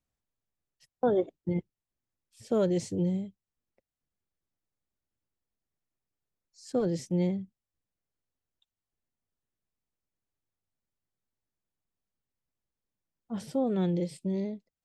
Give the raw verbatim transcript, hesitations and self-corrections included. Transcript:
そうですね。そうですね。そうですね。あ、そうなんですね。